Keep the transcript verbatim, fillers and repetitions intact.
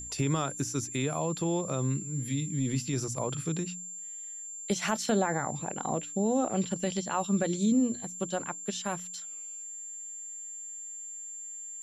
Thema ist das E-Auto. Ähm, wie, wie wichtig ist das Auto für dich? Ich hatte lange auch ein Auto und tatsächlich auch in Berlin. Es wurde dann abgeschafft.